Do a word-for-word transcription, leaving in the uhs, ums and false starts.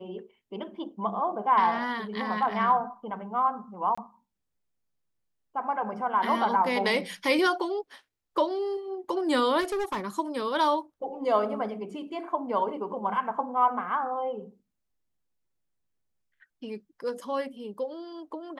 cái nước thịt mỡ với cả à, thịt à, vào à. nhau thì nó mới ngon, hiểu không? Xong bắt đầu mới cho lá lốt à, vào okay, đấy thấy chưa, cũng cũng cũng nhớ chứ không phải là không nhớ đâu. Cũng nhớ nhưng mà những cái chi tiết không nhớ thì cuối cùng món ăn nó không ngon má ơi. Thì thôi thì cũng cũng